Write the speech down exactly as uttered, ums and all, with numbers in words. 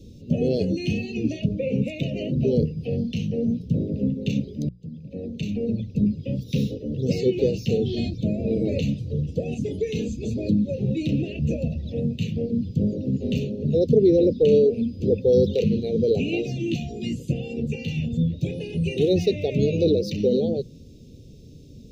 Não sei o que é seja. En otro video lo puedo, lo puedo terminar de la casa. Mira ese camión de la escuela.